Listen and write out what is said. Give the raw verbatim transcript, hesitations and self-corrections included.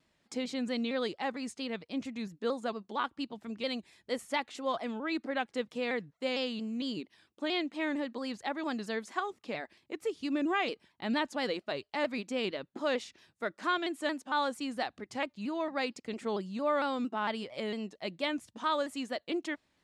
Politicians in nearly every state have introduced bills that would block people from getting the sexual and reproductive care they need. Planned Parenthood believes everyone deserves health care. It's a human right, and that's why they fight every day to push for common sense policies that protect your right to control your own body and against policies that interfere